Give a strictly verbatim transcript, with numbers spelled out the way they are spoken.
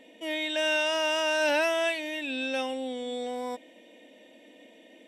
إله إلا الله